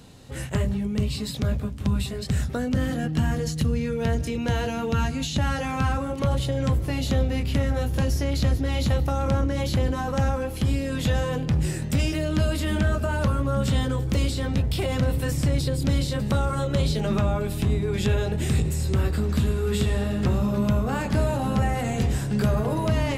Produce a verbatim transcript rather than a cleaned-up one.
And you make shifts my proportions. My matter patters to your antimatter. While you shatter our emotional fission, became a facetious mission for a mission of our fusion. The delusion of our emotional fission became a facetious mission for a mission of our fusion. It's my conclusion. Oh, I go away, go away.